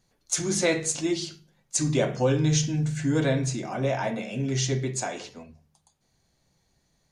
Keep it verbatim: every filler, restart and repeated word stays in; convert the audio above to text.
Zusätzlich zu der polnischen führen sie alle eine englische Bezeichnung.